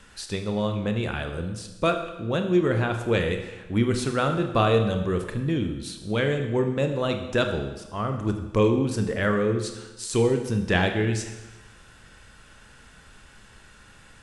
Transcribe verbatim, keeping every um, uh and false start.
along many islands, but when we were halfway, we were surrounded by a number of canoes, wherein were men like devils, armed with bows and arrows, swords and daggers,